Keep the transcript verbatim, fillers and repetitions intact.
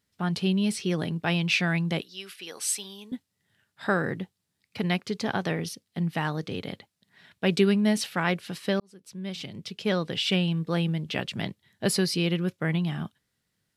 spontaneous healing by ensuring that you feel seen, heard, connected to others, and validated. By doing this, Fried fulfills its mission to kill the shame, blame, and judgment associated with burning out,